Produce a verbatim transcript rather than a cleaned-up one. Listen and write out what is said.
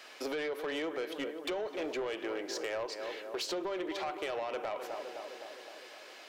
This is a video for you, but if you don't enjoy doing scales, we're still going to be talking a lot about